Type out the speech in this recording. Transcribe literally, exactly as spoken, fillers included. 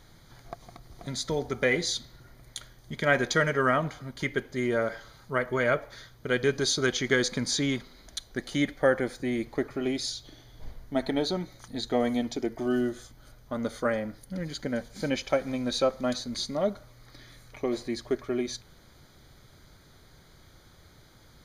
installed the base. You can either turn it around or keep it the uh, right way up, but I did this so that you guys can see the keyed part of the quick release mechanism is going into the groove on the frame. And we're just going to finish tightening this up nice and snug. Close these quick release